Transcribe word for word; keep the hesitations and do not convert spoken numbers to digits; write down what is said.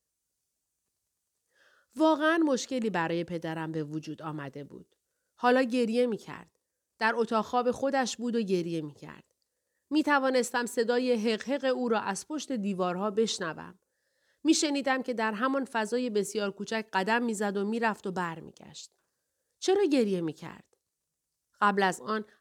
واقعاً مشکلی برای پدرم به وجود آمده بود. حالا گریه می کرد. در اتاق خواب خودش بود و گریه می کرد. می توانستم صدای حق حق او را از پشت دیوارها بشنوم. می شنیدم که در همان فضای بسیار کوچک قدم می زد و می رفت و بر می گشت. چرا گریه می کرد؟ قبل از آن